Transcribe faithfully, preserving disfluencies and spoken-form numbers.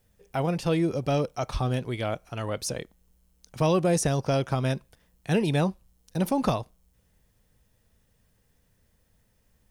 I want to tell you about a comment we got on our website, followed by a SoundCloud comment and an email and a phone call.